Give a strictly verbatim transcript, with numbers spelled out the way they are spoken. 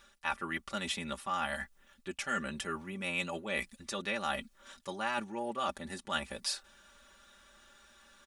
After replenishing the fire, determined to remain awake until daylight, the lad rolled up in his blankets.